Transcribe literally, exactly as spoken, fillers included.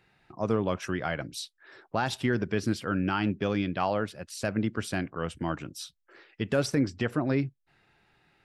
other luxury items. Last year, the business earned nine billion dollars at seventy percent gross margins. It does things differently